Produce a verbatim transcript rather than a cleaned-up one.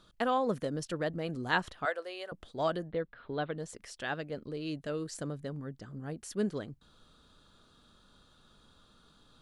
At all of them, Mister Redmayne laughed heartily and applauded their cleverness extravagantly, though some of them were downright swindling.